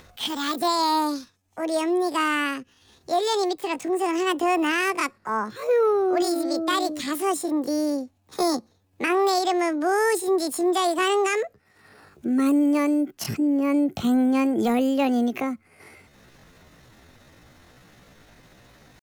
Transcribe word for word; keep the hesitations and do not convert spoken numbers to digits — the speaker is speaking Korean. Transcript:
그러지. 우리 엄니가 일 년이 밑으로 동생 하나 더 낳아갖고 아유. 우리 집이 딸이 다섯인데 막내 이름은 무엇인지 짐작이 가는감? 만년, 천년, 백년, 열년이니까